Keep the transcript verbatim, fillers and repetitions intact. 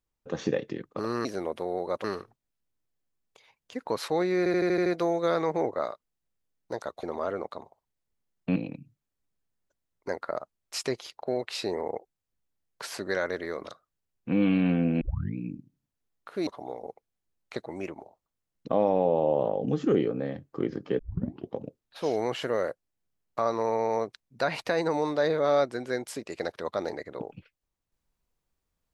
方次第というか。うん、水の動画と、うん、結構そういう動画の方が、なんかこういうのもあるのかも。うん。なんか、知的好奇心をくすぐられるような。うーん。クイズとかも結構見るもん。ああ、面白いよね。クイズ系とかも。そう、面白い。あのー、大体の問題は全然ついていけなくてわかんないんだけど、